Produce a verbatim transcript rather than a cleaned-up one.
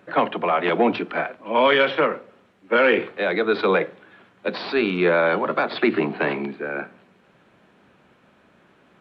Comfortable out here, won't you, Pat? Oh, yes, sir. Very. Yeah, give this a lick. Let's see, uh, what about sleeping things? Uh,